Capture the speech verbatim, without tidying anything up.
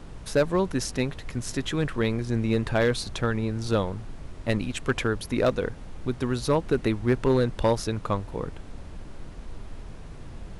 several distinct constituent rings in the entire Saturnian zone, and each perturbs the other, with the result that they ripple and pulse in concord.